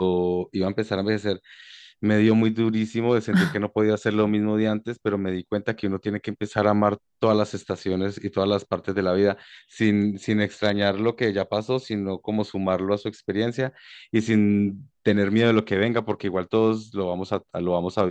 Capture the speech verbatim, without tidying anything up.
iba a empezar a envejecer, me dio muy durísimo de sentir que no podía hacer lo mismo de antes, pero me di cuenta que uno tiene que empezar a amar todas las estaciones y todas las partes de la vida sin, sin extrañar lo que ya pasó, sino como sumarlo a su experiencia y sin tener miedo de lo que venga, porque igual todos lo vamos a, lo vamos a